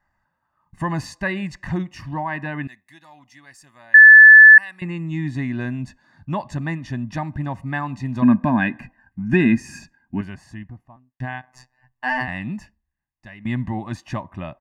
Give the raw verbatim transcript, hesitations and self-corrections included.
From a stagecoach rider in the good old U S of A, jamming in New Zealand, not to mention jumping off mountains on a bike, this was a super fun chat, and Damien brought us chocolate.